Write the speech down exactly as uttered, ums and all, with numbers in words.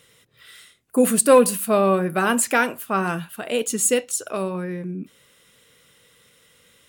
god forståelse for varens gang fra, fra A til Z, og, øhm,